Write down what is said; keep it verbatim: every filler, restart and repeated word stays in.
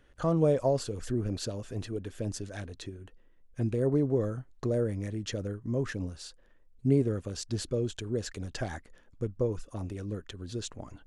Conway also threw himself into a defensive attitude, and there we were, glaring at each other, motionless, neither of us disposed to risk an attack, but both on the alert to resist one.